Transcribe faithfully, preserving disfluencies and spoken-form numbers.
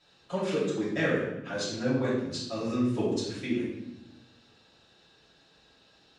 Conflict with Eren has no weapons other than thought and feeling.